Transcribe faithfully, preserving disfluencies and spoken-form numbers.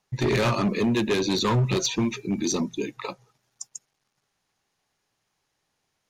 Er am Ende der Saison Platz fünf im Gesamtweltcup.